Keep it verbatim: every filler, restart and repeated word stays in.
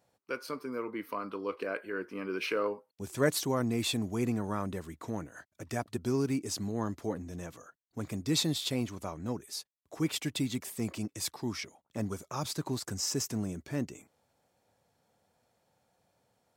That's something that'll be fun to look at here at the end of the show. With threats to our nation waiting around every corner, adaptability is more important than ever. When conditions change without notice, quick strategic thinking is crucial. And with obstacles consistently impending,